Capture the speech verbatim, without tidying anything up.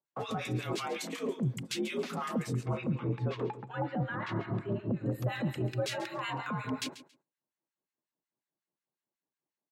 would like to invite you to the Youth Conference twenty twenty-two. On July fifteenth through the seventeenth, we're going to have our